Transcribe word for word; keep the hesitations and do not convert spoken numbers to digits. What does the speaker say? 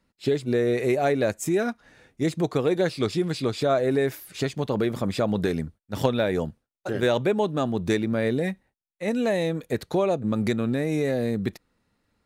שיש ל-איי איי להציע, יש בו כרגע שלושים ושלושה אלף שש מאות ארבעים וחמישה מודלים, נכון להיום. כן. והרבה מאוד מהמודלים האלה, אין להם את כל המנגנוני